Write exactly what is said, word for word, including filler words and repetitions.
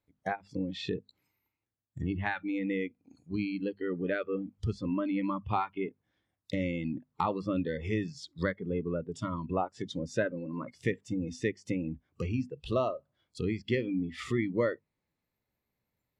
affluent shit. And he'd have me in there, weed, liquor, whatever, put some money in my pocket. And I was under his record label at the time, Block six one seven, when I'm like fifteen, sixteen. But he's the plug. So he's giving me free work.